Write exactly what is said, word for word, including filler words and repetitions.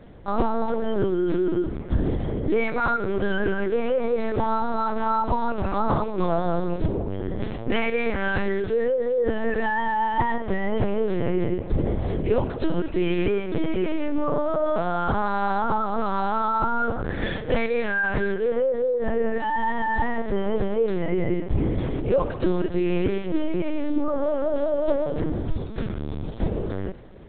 Yoktur benim o, beni öldüren. Yoktur benim o.